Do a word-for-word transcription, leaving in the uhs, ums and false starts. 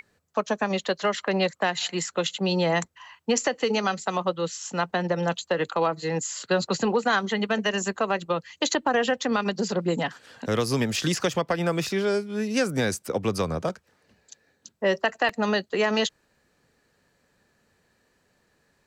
Poczekam jeszcze troszkę, niech ta śliskość minie. Niestety nie mam samochodu z napędem na cztery koła, więc w związku z tym uznałam, że nie będę ryzykować, bo jeszcze parę rzeczy mamy do zrobienia. Rozumiem. Śliskość ma pani na myśli, że jezdnia jest oblodzona, tak? Tak, tak. No my, ja mieszkam